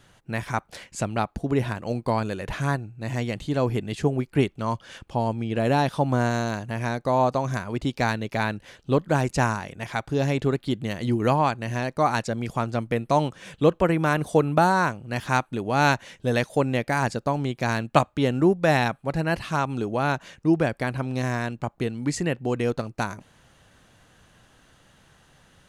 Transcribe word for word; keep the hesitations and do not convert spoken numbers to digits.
นะครับสำหรับผู้บริหารองค์กรหลายๆท่านนะฮะอย่างที่เราเห็นในช่วงวิกฤตเนาะพอมีรายได้เข้ามานะฮะก็ต้องหาวิธีการในการลดรายจ่ายนะครับเพื่อให้ธุรกิจเนี่ยอยู่รอดนะฮะก็อาจจะมีความจำเป็นต้องลดปริมาณคนบ้างนะครับหรือว่าหลายๆคนเนี่ยก็อาจจะต้องมีการปรับเปลี่ยนรูปแบบวัฒนธรรมหรือว่ารูปแบบการทำงานปรับเปลี่ยน business model ต่างๆ